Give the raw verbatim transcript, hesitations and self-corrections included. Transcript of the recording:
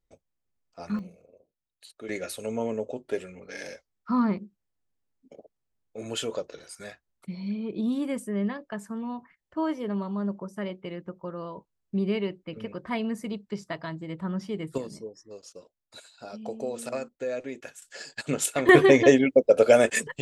あの、はい、作りがそのまま残ってるので、はい。面白かったですね。えー、いいですね。なんかその当時のまま残されてるところを見れるって結構うん。タイムスリップした感じで楽しいですよね。そうそうそうそう。えあ、ここを触ー、って歩いたあの侍がいるのかとかね、